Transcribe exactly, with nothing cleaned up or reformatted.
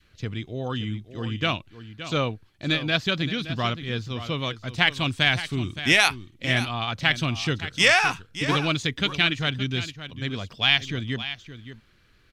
activity, or you or you don't. So, and, then, and that's the other thing too that's been brought up is sort of like a tax on fast food. Yeah. And uh, a tax on sugar. Yeah. Because I want to say Cook County tried to do this maybe like last year or the year.